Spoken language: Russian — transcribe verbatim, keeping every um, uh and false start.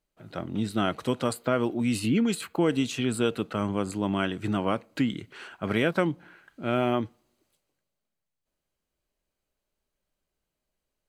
Там, не знаю, кто-то оставил уязвимость в коде, и через это там вас взломали, виноват ты. А при этом э,